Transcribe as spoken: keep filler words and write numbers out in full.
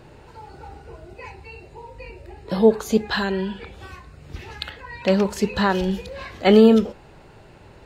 หกสิบพันได้หกสิบพันอันนี้